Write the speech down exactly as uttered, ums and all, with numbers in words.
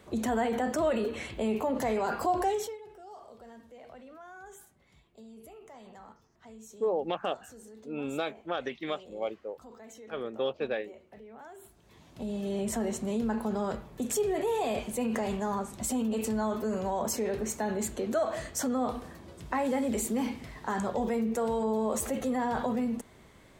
いただいた通り、えー、今回は公開収録を行っております。えー、前回の配信と続きまして、うんなまあできますね、えー、割と公開収録多分同世代でおります。えー、そうですね、今この一部で前回の先月の分を収録したんですけど、その間にですね、あのお弁当素敵なお弁当